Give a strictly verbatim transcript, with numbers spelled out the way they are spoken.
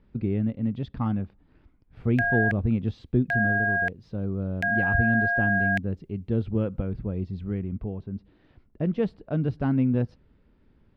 and it, and it just kind of free-falled. I think it just spooked him a little bit. So, uh, yeah, I think understanding that it does work both ways is really important. And just understanding that